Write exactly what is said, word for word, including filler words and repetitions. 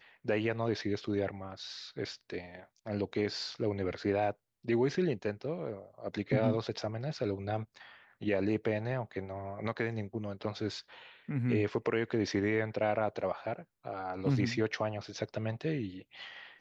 De ahí ya no decidí estudiar más este, en lo que es la universidad. Digo, hice el intento, eh, apliqué a Ujú, dos exámenes, a la UNAM y al I P N, aunque no, no quedé en ninguno. Entonces, ujú, eh, fue por ello que decidí entrar a trabajar a los ujú, dieciocho años exactamente